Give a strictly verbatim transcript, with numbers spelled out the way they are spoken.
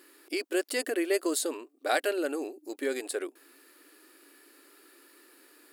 ఈ ప్రత్యేక రిలే కోసం బ్యాటన్లను ఉపయోగించరు.